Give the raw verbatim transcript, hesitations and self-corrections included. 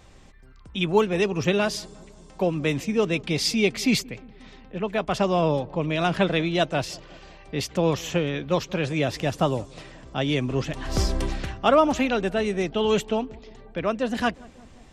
y vuelve de Bruselas convencido de que sí existe. Es lo que ha pasado con Miguel Ángel Revilla tras estos eh, dos, tres días que ha estado allí en Bruselas. Ahora vamos a ir al detalle de todo esto, pero antes deja